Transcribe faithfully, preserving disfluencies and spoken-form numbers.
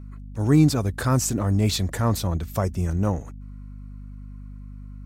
Marines are the constant our nation counts on to fight the unknown.